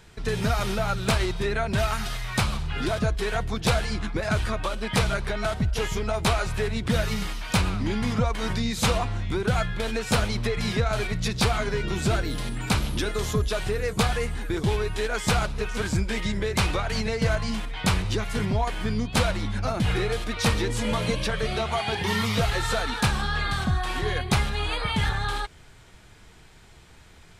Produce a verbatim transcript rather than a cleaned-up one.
ना ना लाई तेरा ना याजा तेरा पुजारी मैं अखा बंद करा कन्ना पिछो सुना आवाज तेरी प्यारी मैनू रब दी सौ विरात मैंने सारी तेरी याद विच जाग दे गुजारी जदों सोचा तेरे बारे वे होवे तेरा साथ ते फिर जिंदगी मेरी बारी ने यारी या फिर मौत मैनू प्यारी uh, तेरे पिछे जिस मंगे छड़े दवा मैं दुनिया है सारी yeah.